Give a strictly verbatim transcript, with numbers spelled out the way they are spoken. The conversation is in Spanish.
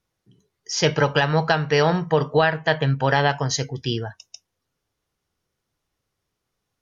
Se proclamó campeón por cuarta temporada consecutiva.